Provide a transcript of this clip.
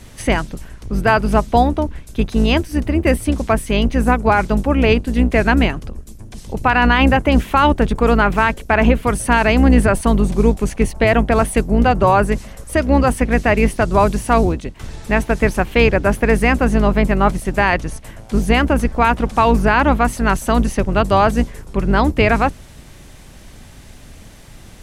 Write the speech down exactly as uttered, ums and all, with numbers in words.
Certo. Os dados apontam que quinhentos e trinta e cinco pacientes aguardam por leito de internamento. O Paraná ainda tem falta de Coronavac para reforçar a imunização dos grupos que esperam pela segunda dose, segundo a Secretaria Estadual de Saúde. Nesta terça-feira, das trezentas e noventa e nove cidades, duzentas e quatro pausaram a vacinação de segunda dose por não ter a vacina.